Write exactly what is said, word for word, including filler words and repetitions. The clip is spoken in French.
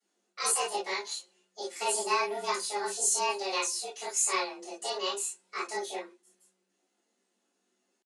À cette époque, il présida l'ouverture officielle de la succursale de Tenex à Tokyo.